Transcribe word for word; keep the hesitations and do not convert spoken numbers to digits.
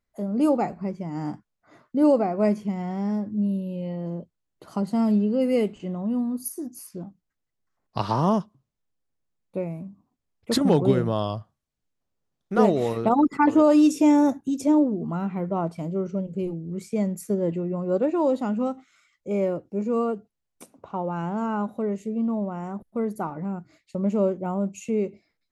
嗯，六百块钱，六百块钱你好像一个月只能用四次，啊，对，就这么贵很贵。吗？那对，我然后他说一千一千五吗？还是多少钱？就是说你可以无限次的就用。有的时候我想说，呃，比如说跑完啊，或者是运动完，或者早上什么时候，然后去